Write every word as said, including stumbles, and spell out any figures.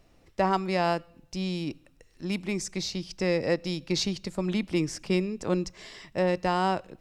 Da haben wir die Lieblingsgeschichte, äh, die Geschichte vom Lieblingskind und äh, da